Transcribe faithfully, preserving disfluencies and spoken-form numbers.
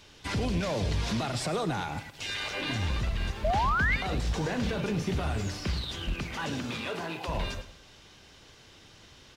Un nou Barcelona. Els quaranta principals. El millor del pop.